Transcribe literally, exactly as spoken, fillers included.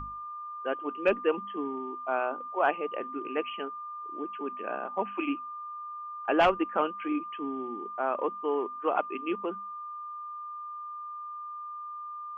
that would make them to uh, go ahead and do elections, which would uh, hopefully allow the country to uh, also draw up a new constitution